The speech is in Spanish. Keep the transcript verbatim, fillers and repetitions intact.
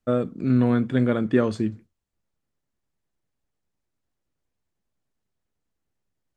Ah, no entra en garantía o sí.